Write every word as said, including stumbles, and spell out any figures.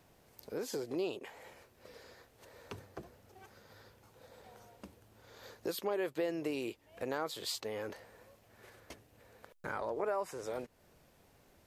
This is neat. This might have been the announcer's stand. Now, what else is on?